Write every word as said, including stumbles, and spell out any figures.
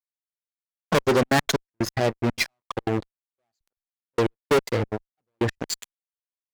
Over the mantelpiece had been charcoaled a brass plate, a report table, abolitionists.